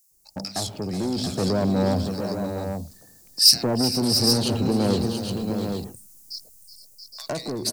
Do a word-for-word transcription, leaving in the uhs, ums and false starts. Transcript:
Assolutamente, abbiamo, abbiamo avuto un'influenza su di noi. Ecco.